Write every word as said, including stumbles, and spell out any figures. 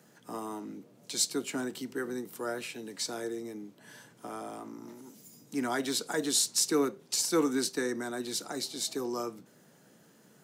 Um, just still trying to keep everything fresh and exciting, and um, you know, I just, I just still, still to this day, man, I just, I just still love